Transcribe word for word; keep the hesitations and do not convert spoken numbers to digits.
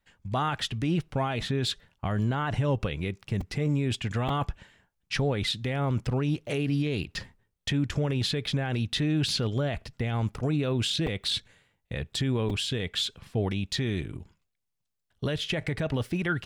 Boxed beef prices are not helping. It continues to drop. Choice down three eighty-eight, two twenty-six ninety-two. Select down three oh six at two oh six forty-two. Let's check a couple of feeder